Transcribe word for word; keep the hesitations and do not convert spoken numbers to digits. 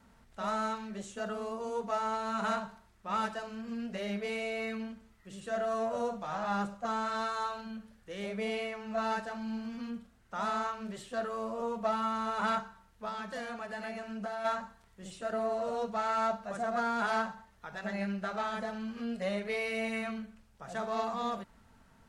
ताम् विश्वरूपाः वाचम् देवीम् विश्वरूपास्ताम् देवीम् वाचम् ताम् विश्वरूपाः वाचमजनयन्त विश्वरूपा पशवः अजनयन्त वाचम् देवीम् पशवो